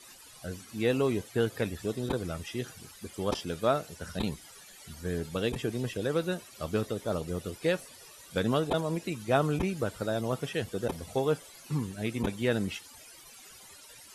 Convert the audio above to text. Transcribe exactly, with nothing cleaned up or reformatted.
אז יהיה לו יותר קל לחיות עם זה ולהמשיך בצורה שלווה את החיים. וברגע שיודעים לשלב את זה, הרבה יותר קל, הרבה יותר כיף. ואני אומר גם אמיתי, גם לי בהתחלה היה נורא קשה. אתה יודע, בחורף הייתי מגיע למש...